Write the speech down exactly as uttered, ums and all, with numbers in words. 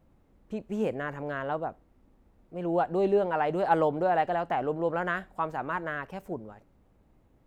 พี่พี่เห็นนาทำงานแล้วแบบไม่รู้อะด้วยเรื่องอะไรด้วยอารมณ์ด้วยอะไรก็แล้วแต่รวมๆแล้วนะความสามารถนาแค่ฝุ่นว่ะ